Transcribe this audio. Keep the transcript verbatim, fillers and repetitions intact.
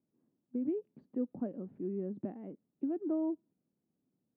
maybe still quite a few years back, even though